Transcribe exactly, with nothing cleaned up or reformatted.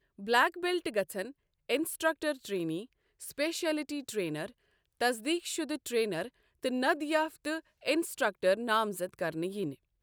Black belt گژھن instructor trainee, speciality trainer, تصدیق شدٕ ٹرینر تہٕ ند یافتہٕ انسٹرکٹر نامزد کرنہٕ یِنۍ۔